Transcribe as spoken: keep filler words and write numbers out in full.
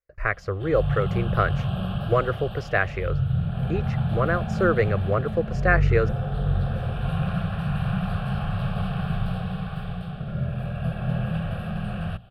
packs a real protein punch. Wonderful pistachios. Each one-ounce serving of Wonderful pistachios